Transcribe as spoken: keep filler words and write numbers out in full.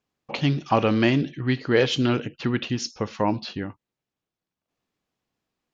Walking are the main recreational activities performed here.